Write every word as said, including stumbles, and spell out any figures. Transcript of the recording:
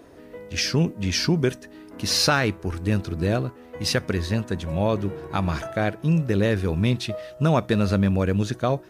de Schubert, que sai por dentro dela e se apresenta de modo a marcar indelevelmente não apenas a memória musical,